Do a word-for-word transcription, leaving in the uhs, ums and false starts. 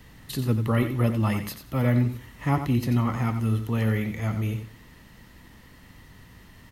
to the bright red light, but I'm happy to not have those blaring at me.